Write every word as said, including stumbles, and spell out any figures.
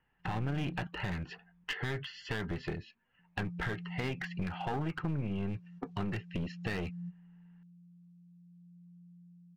normally attends church services and partakes in Holy Communion on the feast day.